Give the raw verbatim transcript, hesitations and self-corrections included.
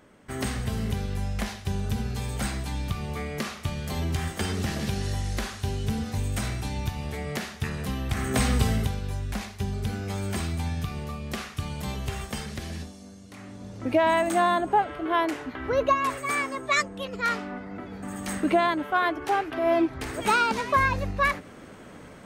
We're going on a pumpkin hunt. We're going on a pumpkin hunt. We're going to find a pumpkin. We're going to find a pumpkin.